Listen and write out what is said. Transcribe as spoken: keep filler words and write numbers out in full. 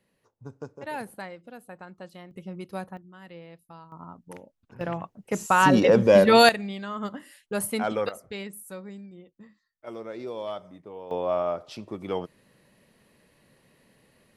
Però sai, però sai, tanta gente che è abituata al mare fa, boh, però che Sì, palle è tutti i vero. giorni, no? L'ho sentito Allora, spesso, quindi... allora io abito a cinque chilometri